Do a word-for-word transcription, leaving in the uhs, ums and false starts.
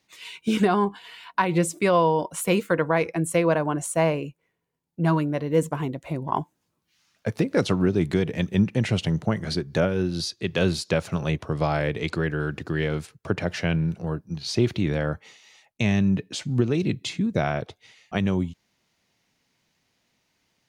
You know, I just feel safer to write and say what I want to say, knowing that it is behind a paywall. I think that's a really good and in- interesting point, because it does it does definitely provide a greater degree of protection or safety there. And related to that, I know